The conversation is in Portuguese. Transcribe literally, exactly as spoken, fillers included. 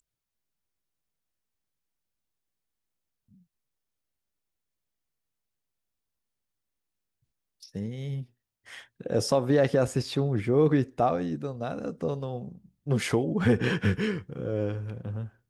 Sim. Eu só vim aqui assistir um jogo e tal, e do nada eu tô num, num show. É, aham.